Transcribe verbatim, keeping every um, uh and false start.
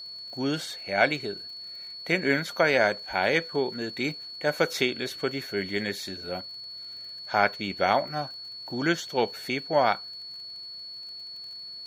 Guds herlighed, den ønsker jeg at pege på med det, der fortælles på de følgende sider. Hartvig Wagner, Gullestrup, februar